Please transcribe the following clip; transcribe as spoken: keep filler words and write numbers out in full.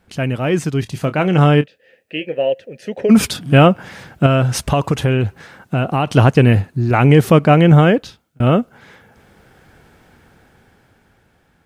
kleine Reise durch die Vergangenheit, Gegenwart und Zukunft. Ja, äh, das Parkhotel äh, Adler hat ja eine lange Vergangenheit. Ja.